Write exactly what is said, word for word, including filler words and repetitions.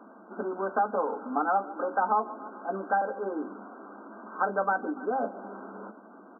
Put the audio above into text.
seribu satu menolak berita hoax N K R I harga mati. Yes,